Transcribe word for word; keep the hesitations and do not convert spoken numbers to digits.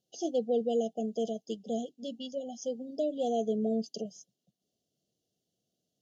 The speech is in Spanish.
se devuelve a la cantera Tigray debido a la segunda oleada de monstruos.